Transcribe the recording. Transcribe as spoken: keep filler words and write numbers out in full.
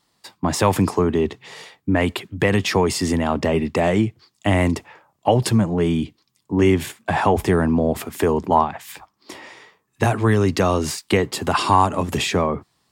myself included, make better choices in our day-to-day and ultimately live a healthier and more fulfilled life. That really does get to the heart of the show.